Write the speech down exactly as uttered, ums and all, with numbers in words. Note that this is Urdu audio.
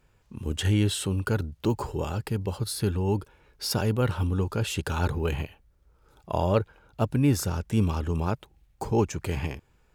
مجھے یہ سن کر دکھ ہوا کہ بہت سے لوگ سائبر حملوں کا شکار ہوئے ہیں اور اپنی ذاتی معلومات کھو چکے ہیں۔